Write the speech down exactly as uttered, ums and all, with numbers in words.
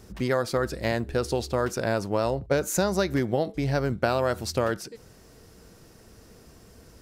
B R starts and pistol starts as well. But it sounds like we won't be having battle rifle starts